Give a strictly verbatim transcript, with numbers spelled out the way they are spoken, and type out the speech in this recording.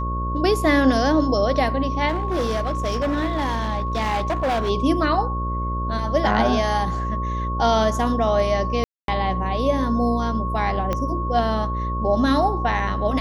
Không biết sao nữa, hôm bữa Trà có đi khám thì à, bác sĩ có nói là Trà chắc là bị thiếu máu. À, với lại À, à, ờ, xong rồi à, kêu Trà là phải à, mua một vài loại thuốc à, bổ máu và bổ